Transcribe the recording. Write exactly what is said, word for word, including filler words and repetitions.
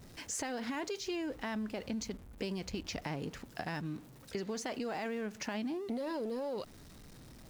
So how did you um, get into being a teacher aide? Um, was that your area of training? No, no.